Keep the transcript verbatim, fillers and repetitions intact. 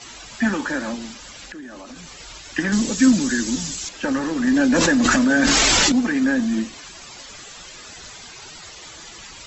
ပြုလုပ်ခဲ့တာကိုတွေ့ရပါတယ်ဒီလိုအပြုအမူတွေကိုကျွန်တော်တို့အနေနဲ့လက်သက်မခံဘဲဥပဒေနဲ့ညီ